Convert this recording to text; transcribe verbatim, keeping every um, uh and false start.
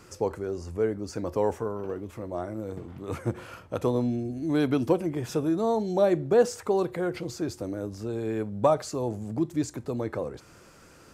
Spokeville is a very good cinematographer, a very good friend of mine. I told him, we've been talking, he said, you know, my best color correction system is a box of good whiskey to my colorist.